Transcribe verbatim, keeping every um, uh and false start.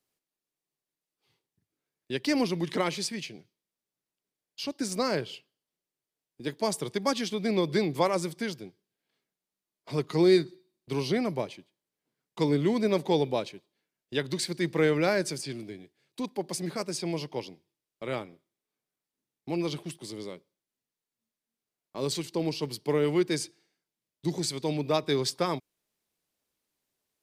Яке може бути краще свідчення? Що ти знаєш? Як пастор, ти бачиш людину один-два рази в тиждень. Але коли дружина бачить, коли люди навколо бачать, як Дух Святий проявляється в цій людині, тут посміхатися може кожен. Реально. Можна навіть хустку зав'язати. Але суть в тому, щоб проявитись Духу Святому дати ось там,